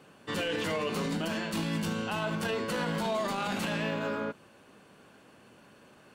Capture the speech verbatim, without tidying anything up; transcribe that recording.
that you're the man I think therefore I am.